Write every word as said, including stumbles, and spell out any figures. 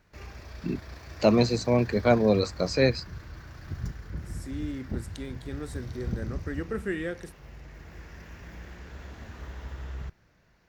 También se estaban quejando de la escasez. Sí, pues quién, quién los entiende, ¿no? Pero yo preferiría que